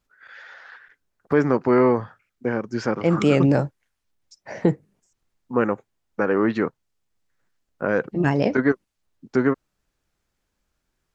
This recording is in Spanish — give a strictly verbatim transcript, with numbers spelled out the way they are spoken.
pues no puedo dejar de usarlo. Entiendo. Bueno, dale, voy yo. A ver, Vale. ¿tú qué, tú qué